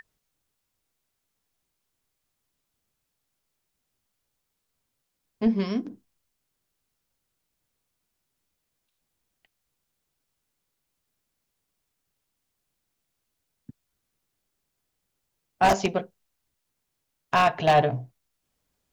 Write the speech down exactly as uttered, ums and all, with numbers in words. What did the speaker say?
Ujú. Ah, sí, por- ah, claro.